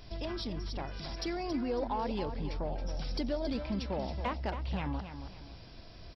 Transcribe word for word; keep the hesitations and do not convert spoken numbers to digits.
engine start, steering wheel audio controls, stability control, backup camera,